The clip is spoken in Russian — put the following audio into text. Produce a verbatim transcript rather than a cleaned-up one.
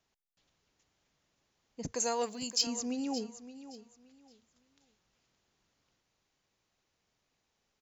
я сказала выйти из меню